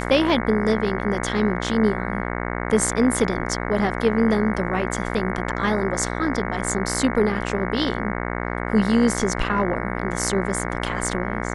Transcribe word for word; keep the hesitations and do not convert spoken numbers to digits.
They had been living in the time of Genii. This incident would have given them the right to think that the island was haunted by some supernatural being who used his power in the service of the castaways.